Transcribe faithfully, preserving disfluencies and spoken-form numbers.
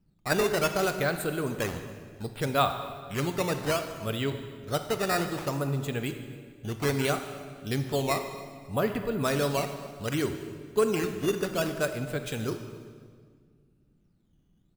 అనేక రకాల క్యాన్సర్లు ఉంటాయి. ముఖ్యంగా ఎముక మధ్య మరియు రక్త కణాలకు సంబంధించినవి లుకేమియా, లింఫోమా, మల్టిపుల్ మైలోమా మరియు కొన్ని దీర్ఘకాలిక ఇన్ఫెక్షన్లు